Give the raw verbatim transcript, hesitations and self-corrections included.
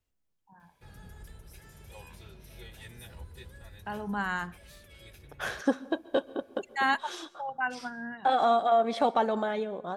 ปาโลมานะเขาโชว์ปาโลมาเออเออเออมีโชว์ปาโลมาอยู่